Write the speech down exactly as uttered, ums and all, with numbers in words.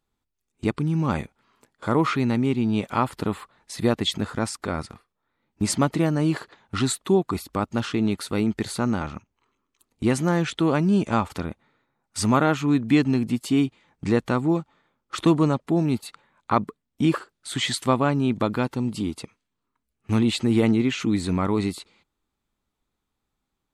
Я понимаю хорошие намерения авторов святочных рассказов, несмотря на их жестокость по отношению к своим персонажам. Я знаю, что они, авторы, замораживают бедных детей для того, чтобы напомнить об их существовании богатым детям. Но лично я не решусь заморозить